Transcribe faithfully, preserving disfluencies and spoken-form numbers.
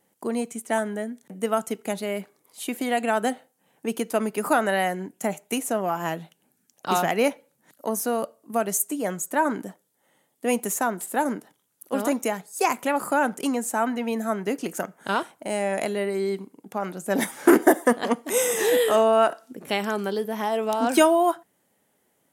gå ner till stranden. Det var typ kanske tjugofyra grader. Vilket var mycket skönare än trettio som var här ja. i Sverige. Och så var det stenstrand. Det var inte sandstrand. Och då ja. tänkte jag, jäklar vad skönt. Ingen sand i min handduk liksom. Ja. Eh, eller i, på andra ställen. och, det kan ju hamna lite här och var. Ja.